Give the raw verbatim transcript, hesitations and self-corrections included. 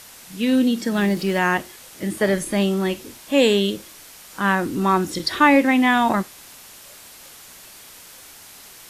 You need to learn to do that instead of saying like, hey, uh, mom's too tired right now, or